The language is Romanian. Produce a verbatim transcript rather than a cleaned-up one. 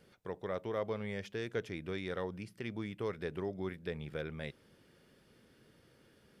Procuratura bănuiește că cei doi erau distribuitori de droguri de nivel mediu.